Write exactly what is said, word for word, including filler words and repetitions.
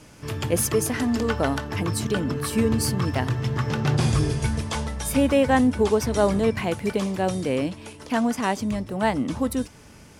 에스비에스 한국어 간추린 주요 뉴스입니다. 세대 간 보고서가 오늘 발표되는 가운데 향후 사십 년 동안 호주